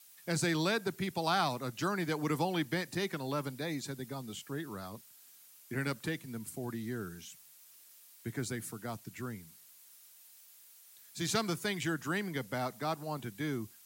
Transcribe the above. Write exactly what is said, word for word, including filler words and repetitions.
as they led the people out, a journey that would have only been taken eleven days had they gone the straight route, it ended up taking them forty years because they forgot the dream. See, some of the things you're dreaming about, God wanted to do